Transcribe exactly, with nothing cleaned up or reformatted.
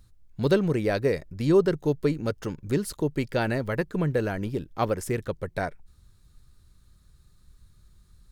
முதல் முறையாக தியோதர் கோப்பை மற்றும் வில்ஸ் கோப்பைக்கான வடக்கு மண்டல அணியில் அவர் சேர்க்கப்பட்டார்.